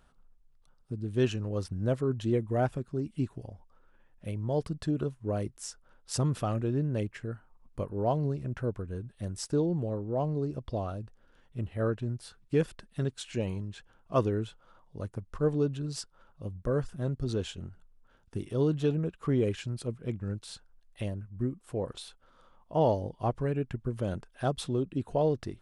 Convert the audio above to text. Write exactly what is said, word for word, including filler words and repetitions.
The division was never geographically equal. A multitude of rights, some founded in nature, but wrongly interpreted and still more wrongly applied, inheritance, gift, and exchange, others, like the privileges of birth and position, the illegitimate creations of ignorance and brute force, all operated to prevent absolute equality.